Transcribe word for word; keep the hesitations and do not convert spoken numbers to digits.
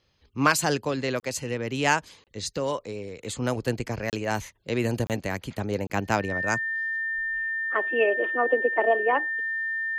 más alcohol de lo que se debería. Esto eh, es una auténtica realidad, evidentemente, aquí también en Cantabria, ¿verdad? Así es, es una auténtica realidad.